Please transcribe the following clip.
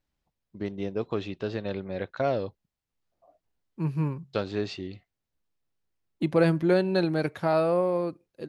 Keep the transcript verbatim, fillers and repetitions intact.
vendiendo cositas en el mercado. Ujú. Entonces sí. Y por ejemplo, en el mercado,